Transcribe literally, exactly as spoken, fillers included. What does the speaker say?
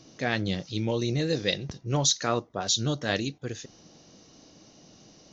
Canya i moliner de vent no els cal pas notari per fer.